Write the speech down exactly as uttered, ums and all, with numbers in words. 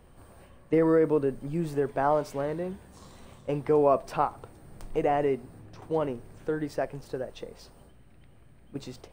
they were able to use their balanced landing and go up top. It added twenty, thirty seconds to that chase, which is